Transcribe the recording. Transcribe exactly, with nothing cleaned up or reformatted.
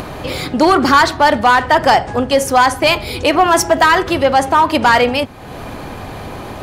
दूरभाष पर वार्ता कर उनके स्वास्थ्य एवं अस्पताल की व्यवस्थाओं के बारे में